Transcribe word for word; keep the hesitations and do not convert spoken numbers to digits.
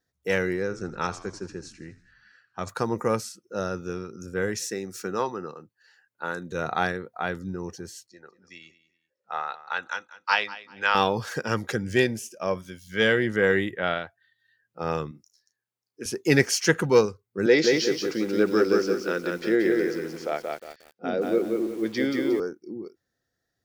areas and aspects of history have come across uh, the the very same phenomenon, and uh, I've I've noticed, you know, the uh, and and I now am convinced of the very very uh, um, it's an inextricable relationship between liberalism and imperialism. In fact, uh, w- w- would you